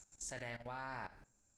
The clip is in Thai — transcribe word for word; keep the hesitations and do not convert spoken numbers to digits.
แสดงว่า